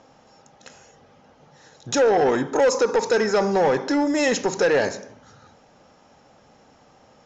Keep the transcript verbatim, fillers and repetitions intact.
Джой, просто повтори за мной. Ты умеешь повторять?